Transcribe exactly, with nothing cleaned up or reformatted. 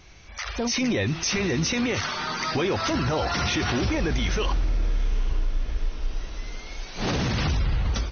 青年千人千面，唯有奋斗是不变的底色。